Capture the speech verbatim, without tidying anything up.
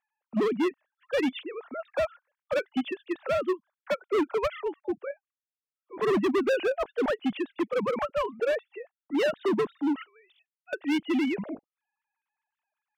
Ноги в коричневых носках практически сразу, как только вошел в купе. Вроде бы даже автоматически пробормотал «здрасте», не особо вслушиваясь, ответили ему.